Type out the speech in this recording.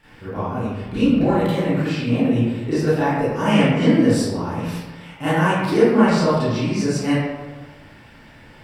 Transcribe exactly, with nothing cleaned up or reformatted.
your body. Being born again in Christianity is the fact that I am in this life, and I give myself to Jesus, and